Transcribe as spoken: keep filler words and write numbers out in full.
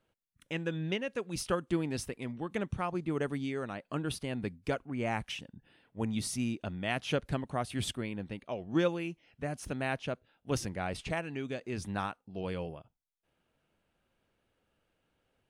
And the minute that we start doing this thing, and we're going to probably do it every year, and I understand the gut reaction when you see a matchup come across your screen and think, oh, really? That's the matchup? Listen, guys, Chattanooga is not Loyola.